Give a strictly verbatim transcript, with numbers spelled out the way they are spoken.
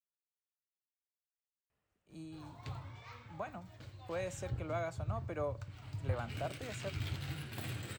Y bueno, puede ser que lo hagas o no, pero levantarte y hacer